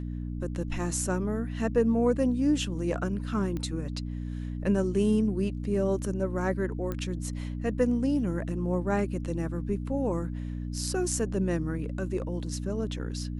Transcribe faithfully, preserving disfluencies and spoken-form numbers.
but the past summer had been more than usually unkind to it, and the lean wheat fields and the ragged orchards had been leaner and more ragged than ever before, so said the memory of the oldest villagers,